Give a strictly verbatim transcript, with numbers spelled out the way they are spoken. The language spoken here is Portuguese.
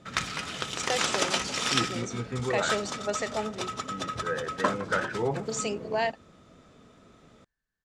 Cachorros. No singular. Cachorros que você convive. Isso, é, tem um cachorro. No singular?